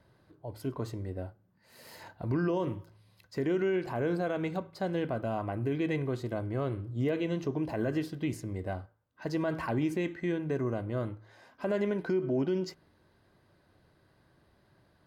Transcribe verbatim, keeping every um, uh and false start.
없을 것입니다. 물론 재료를 다른 사람의 협찬을 받아 만들게 된 것이라면 이야기는 조금 달라질 수도 있습니다. 하지만 다윗의 표현대로라면 하나님은 그 모든